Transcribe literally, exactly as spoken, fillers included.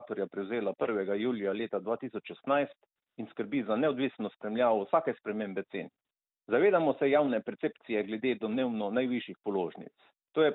prevzela prvega julija leta dva tisoč šestnajst in skrbi za neodvisno spremljavo vsake spremembe cen. Zavedamo se javne percepcije glede domnevno najvišjih položnic. To je